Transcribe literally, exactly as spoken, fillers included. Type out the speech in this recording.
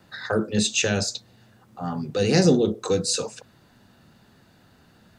heart in his chest, um, but he hasn't looked good so far.